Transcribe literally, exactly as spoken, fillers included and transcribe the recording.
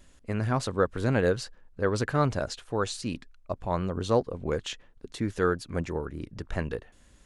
In the House of Representatives, there was a contest for a seat, upon the result of which the two-thirds majority depended.